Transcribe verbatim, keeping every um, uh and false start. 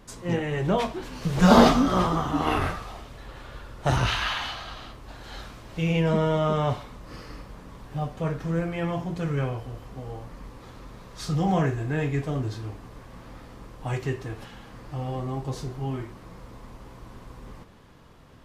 せーの、ドーン。あいいなぁ。やっぱりプレミアムホテルやここ素泊まりでね行けたんですよ。空いてて、ああなんかすごい